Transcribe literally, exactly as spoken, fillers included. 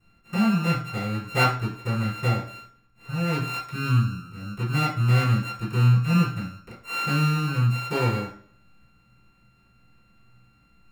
I must have adopted for myself. I have schemed and did not manage to gain anything but fame and spoil.